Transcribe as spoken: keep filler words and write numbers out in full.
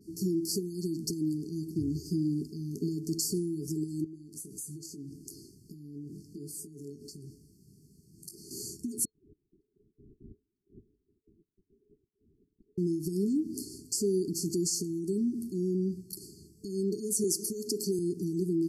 became curator Daniel Ackman, who uh, led the tour of the landmarks exhibition um, before the lecture. Move in to introduce Sheridan, um, and as he's practically uh, living